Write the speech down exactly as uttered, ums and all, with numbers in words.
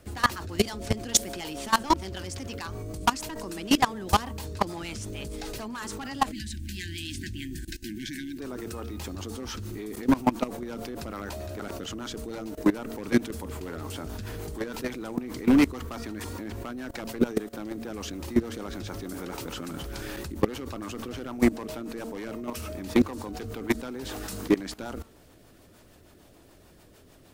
Acudir a un centro especializado, centro de estética, basta con venir a un lugar como este. Tomás, ¿cuál es la filosofía de esta tienda? Básicamente la que tú has dicho. Nosotros eh, hemos montado Cuídate para la, que las personas se puedan cuidar por dentro y por fuera. O sea, Cuídate es la única, el único espacio en, en España que apela directamente a los sentidos y a las sensaciones de las personas. Y por eso para nosotros era muy importante apoyarnos en cinco conceptos vitales: bienestar,